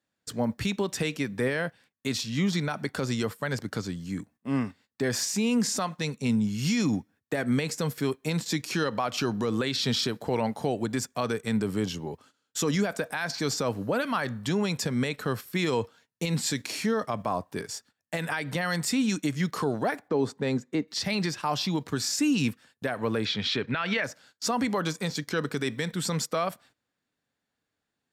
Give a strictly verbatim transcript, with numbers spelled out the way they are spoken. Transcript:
When people take it there, it's usually not because of your friend, it's because of you. Mm. They're seeing something in you that makes them feel insecure about your relationship, quote unquote, with this other individual. So you have to ask yourself, what am I doing to make her feel insecure about this? And I guarantee you, if you correct those things, it changes how she will perceive that relationship. Now, yes, some people are just insecure because they've been through some stuff.